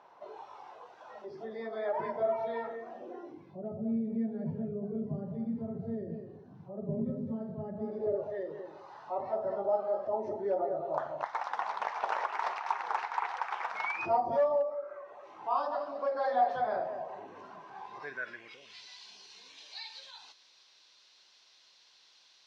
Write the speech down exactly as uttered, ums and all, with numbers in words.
इसके लिए मैं अपनी तरफ से और अपनी इंडियन नेशनल लोकल पार्टी की तरफ से और बहुजन समाज पार्टी की तरफ से आपका धन्यवाद करता हूँ, शुक्रिया अदा करता हूँ। साथियों, पाँच अक्टूबर का इलेक्शन है।